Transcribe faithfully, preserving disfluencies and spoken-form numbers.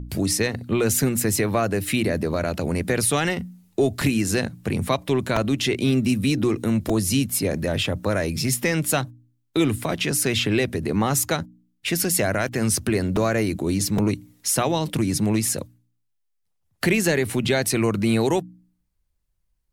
puse, lăsând să se vadă firea adevărată a unei persoane, o criză, prin faptul că aduce individul în poziția de a-și apăra existența, îl face să-și lepede masca și să se arate în splendoarea egoismului sau altruismului său. Criza refugiaților din Europa